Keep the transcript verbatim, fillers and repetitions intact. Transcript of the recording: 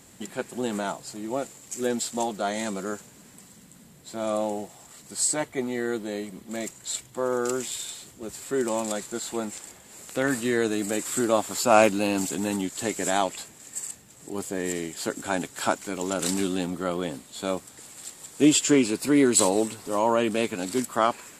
you cut the limb out. So you want limb small diameter. So the second year they make spurs with fruit on, like this one. Third year they make fruit off of side limbs, and then you take it out with a certain kind of cut that'll let a new limb grow in. So these trees are three years old. They're already making a good crop.